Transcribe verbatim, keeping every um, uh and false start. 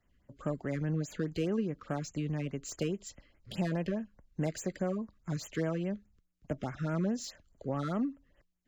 programming was heard daily across the United States, Canada, Mexico, Australia, the Bahamas, Guam,